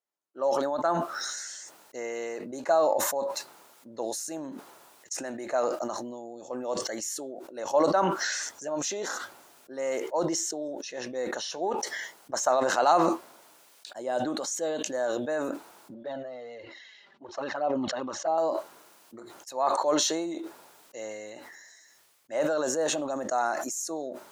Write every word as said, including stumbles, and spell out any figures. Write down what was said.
לא אוכלים אותם. בעיקר עופות דורסים, אצלם בעיקר אנחנו יכולים לראות את האיסור לאכול אותם. זה ממשיך לעוד איסור שיש בכשרות, בשר וחלב. היהדות אוסרת לערבב בין מוצרי חלב ומוצרי בשר בצורה כלשהי. מעבר לזה יש לנו גם את האיסור